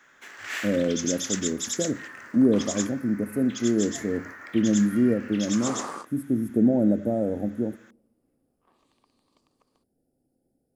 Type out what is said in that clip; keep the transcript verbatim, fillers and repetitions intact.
euh, de la fraude fiscale, où euh, par exemple une personne peut être pénalisée euh, pénalement puisque justement elle n'a pas euh, rempli